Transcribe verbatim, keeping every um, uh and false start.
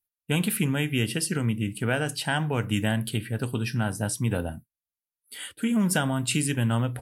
یا اینکه فیلم‌های وی اچ اس رو میدید که بعد از چند بار دیدن کیفیت خودشون از دست میدادن. توی اون زمان چیزی به نام